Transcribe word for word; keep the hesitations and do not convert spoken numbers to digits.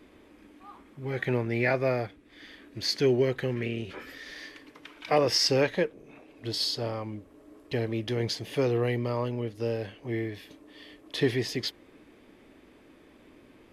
working on the other, I'm still working on the other circuit. Just um, going to be doing some further emailing with the with two fifty-six